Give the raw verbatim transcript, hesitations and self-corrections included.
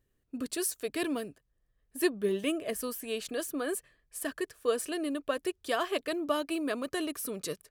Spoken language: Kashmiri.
بہٕ چھس فکر مند ز بلڈنگ ایسوسی ایشنس منٛز سخٕت فیصلہٕ ننہٕ پتہٕ کیٛاہ ہیکن باقی مےٚ متعلق سوچتھ۔